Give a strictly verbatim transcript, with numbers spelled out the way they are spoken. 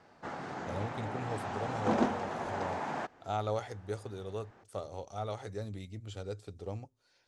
يعني ممكن يكون هو في الدراما هو هو هو اعلى واحد بياخد ايرادات، فهو اعلى واحد يعني بيجيب مشاهدات في الدراما،